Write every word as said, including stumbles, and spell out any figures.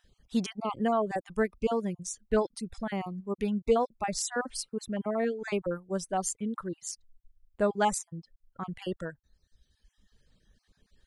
He did not know that the brick buildings, built to plan, were being built by serfs whose manorial labor was thus increased, though lessened, on paper.